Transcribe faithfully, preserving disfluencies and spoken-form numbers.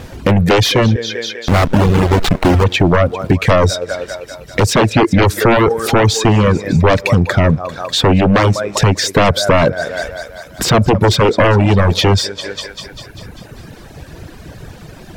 envision not being able to do what you want, because it's like you're, you're for, foreseeing what can come. So you might take steps that some people say, oh, you know, just